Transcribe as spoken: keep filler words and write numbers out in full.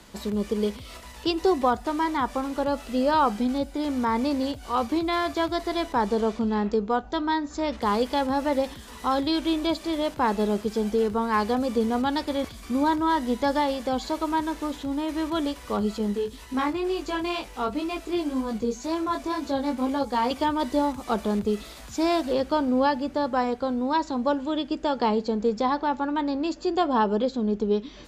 आसुनथिले किंतु वर्तमान आपणकर प्रिय अभिनेत्री मानिनी अभिनय जगत रे पाद रखुना। वर्तमान से गायिका भाव में हॉलीवुड इंडस्ट्री रे पाद रखिछन्ती एवं आगामी दिन मानकरे नुआ नुआ गीत गाई दर्शक मानकु सुनेबे बोली कहिछन्ती। मानिनी जने अभिनेत्री नुहंती, से मध्य जने भल गायिका मध्य अटंती। से एक नुआ गीत बा एक नुआ संबलपुरी गीत गाइछन्ती, जहाको आपण माने निश्चित भाव में शुनिथिबे।